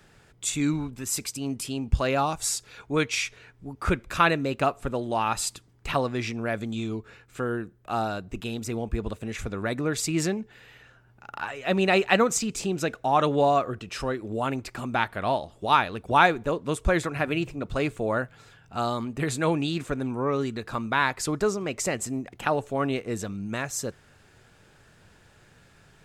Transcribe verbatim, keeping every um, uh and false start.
to the sixteen-team playoffs, which could kind of make up for the lost television revenue for uh, the games they won't be able to finish for the regular season. I, I mean, I, I don't see teams like Ottawa or Detroit wanting to come back at all. Why? Like, why? Th- those players don't have anything to play for. Um, there's no need for them really to come back, so it doesn't make sense. And California is a mess at